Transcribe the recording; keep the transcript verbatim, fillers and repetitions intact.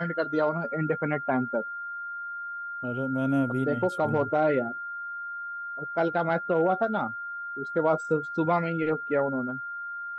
Extend कर दिया उन्होंने इंडेफिनिट टाइम तक। अरे मैंने अब अभी नहीं देखो कब सुना। होता है यार। और कल का मैच तो हुआ था ना, उसके बाद सु- सुबह में ये किया उन्होंने।